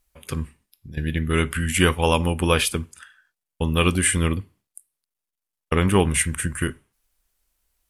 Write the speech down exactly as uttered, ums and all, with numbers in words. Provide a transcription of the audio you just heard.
yaptım? Ne bileyim böyle büyücüye falan mı bulaştım? Onları düşünürdüm. Karınca olmuşum çünkü.